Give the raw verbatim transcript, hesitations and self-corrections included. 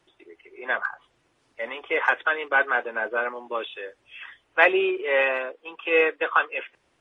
دیگه، اینم هست. یعنی اینکه حتما این باید مد نظرمون باشه، ولی اینکه بخوایم